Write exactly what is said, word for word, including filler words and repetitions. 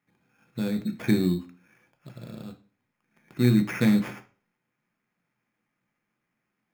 to uh, really trans